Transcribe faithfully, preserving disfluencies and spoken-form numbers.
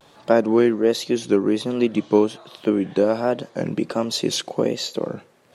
Padway rescues the recently deposed Thuridahad and becomes his quaestor.